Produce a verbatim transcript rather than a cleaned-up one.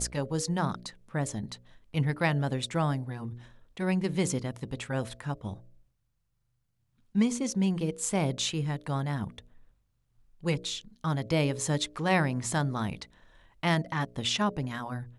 Francesca was not present in her grandmother's drawing room during the visit of the betrothed couple. Missus Mingott said she had gone out, which, on a day of such glaring sunlight and at the shopping hour,